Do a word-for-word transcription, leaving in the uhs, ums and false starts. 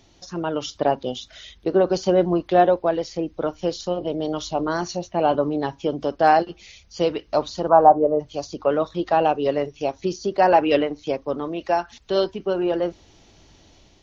a malos tratos. Yo creo que se ve muy claro cuál es el proceso de menos a más hasta la dominación total. Se observa la violencia psicológica, la violencia física, la violencia económica, todo tipo de violencia